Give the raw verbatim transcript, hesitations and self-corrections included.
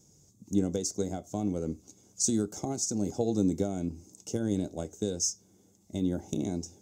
you know, basically have fun with them. So you're constantly holding the gun, carrying it like this, and your hand